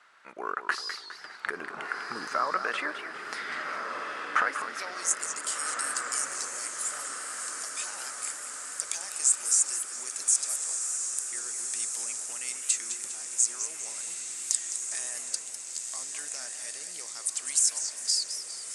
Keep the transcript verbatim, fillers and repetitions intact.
Works. Gonna move out a bit here. Price is always indicated in the white front. A pack. The pack is listed with its title. Here it would be Blink one eighty-two Pack zero one. And under that heading, you'll have three songs.